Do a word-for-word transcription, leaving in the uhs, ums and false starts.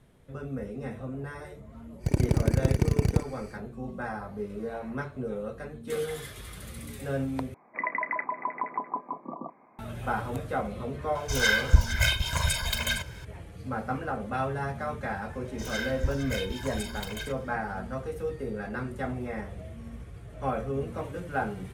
Bên Mỹ ngày hôm nay thì hội Lê Hương cho hoàn cảnh của bà bị mắc nửa cánh chân nên bà không chồng không con nữa, mà tấm lòng bao la cao cả của chị Hội Lê bên Mỹ dành tặng cho bà đó cái số tiền là năm trăm ngàn hồi hướng công đức lành